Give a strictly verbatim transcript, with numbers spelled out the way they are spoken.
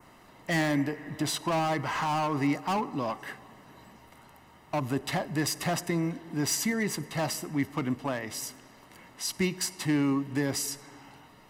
and describe how the outlook of the te- this testing, this series of tests that we've put in place speaks to this